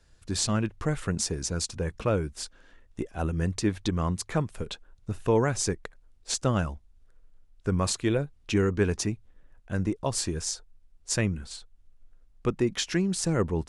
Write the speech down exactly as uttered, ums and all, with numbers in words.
decided preferences as to their clothes. The alimentive demands comfort, the thoracic style, the muscular durability, and the osseous sameness. But the extreme cerebral